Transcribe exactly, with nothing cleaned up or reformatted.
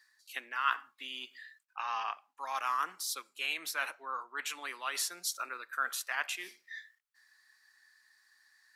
cannot be uh, brought on. So games that were originally licensed under the current statute